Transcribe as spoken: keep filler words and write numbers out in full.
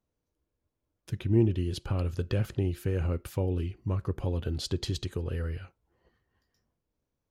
The community is part of the Daphne-Fairhope-Foley Micropolitan Statistical Area.